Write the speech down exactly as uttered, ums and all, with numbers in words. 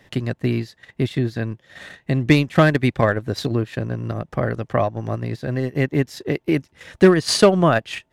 looking at these issues and and being trying to be part of the solution and not part of the problem on these. And it, it it's it, it there is so much